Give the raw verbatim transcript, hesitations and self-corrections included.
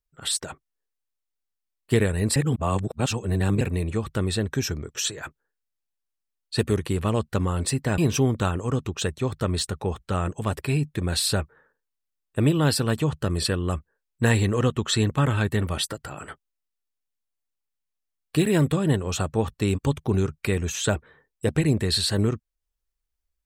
toiminnasta. Kirjan ensin Paavo Gasoinen ja Mirnin johtamisen kysymyksiä. Se pyrkii valottamaan sitä, mihin suuntaan odotukset johtamista kohtaan ovat kehittymässä ja millaisella johtamisella näihin odotuksiin parhaiten vastataan. Kirjan toinen osa pohtii potkunyrkkeilyssä ja perinteisessä nyrkkeilyssä